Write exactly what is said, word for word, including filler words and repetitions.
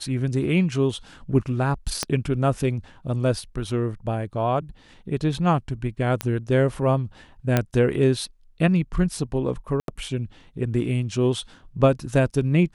even the angels, would lapse into nothing unless preserved by God. It is not to be gathered therefrom that there is any principle of corruption in the angels, but that the nature